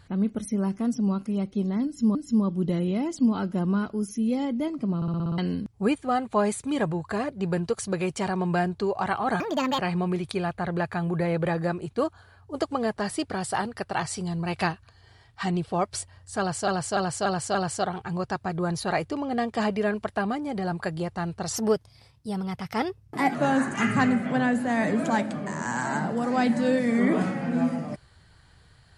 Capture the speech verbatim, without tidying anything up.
Kami persilahkan semua keyakinan, semua, semua budaya, semua agama, usia, dan kemampuan. With One Voice Mira Buka dibentuk sebagai cara membantu orang-orang di dalam daerah yang memiliki latar belakang budaya beragam itu untuk mengatasi perasaan keterasingan mereka. Honey Forbes, salah, salah, salah, salah, salah seorang anggota paduan suara itu mengenang kehadiran pertamanya dalam kegiatan tersebut. Ia mengatakan, At first, I kind of, when I was there, it was like, uh, what do I do?